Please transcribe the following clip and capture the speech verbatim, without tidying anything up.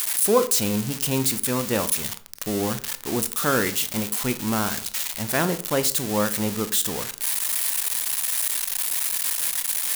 fourteen, he came to Philadelphia, poor, but with courage and a quick mind, and found a place to work in a bookstore.